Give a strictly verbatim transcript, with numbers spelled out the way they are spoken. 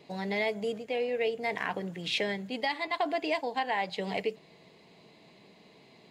Kung nga na nagdi-deteriorate na na akong vision. Didahan nakabati ako karadyong epik